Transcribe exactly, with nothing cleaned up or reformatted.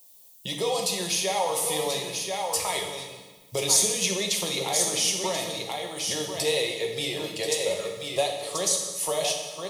You go into your shower feeling tired, but as soon as you reach for the Irish Spring, your day immediately gets better. That crisp, fresh